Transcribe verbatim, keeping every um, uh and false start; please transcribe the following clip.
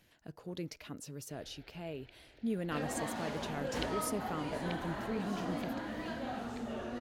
According to Cancer Research U K, new analysis by the charity also found that more than three hundred fifty